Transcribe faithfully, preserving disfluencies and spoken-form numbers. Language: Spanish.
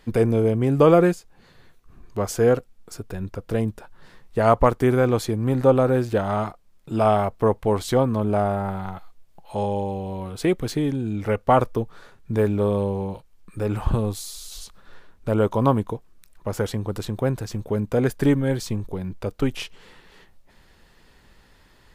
de nueve mil dólares va a ser setenta treinta. Ya a partir de los cien mil dólares ya la proporción o la o sí pues sí el reparto de lo de los de lo económico va a ser cincuenta cincuenta, cincuenta el streamer, cincuenta Twitch.